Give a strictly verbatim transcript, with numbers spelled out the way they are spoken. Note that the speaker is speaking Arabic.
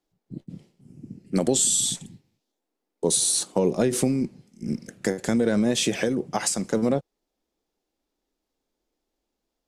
نبص. بص، هو الايفون ككاميرا ماشي حلو، احسن كاميرا.